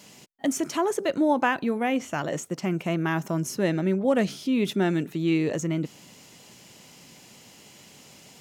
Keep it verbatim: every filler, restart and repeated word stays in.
And so tell us a bit more about your race, Alice, the ten K marathon swim. I mean, what a huge moment for you as an individual.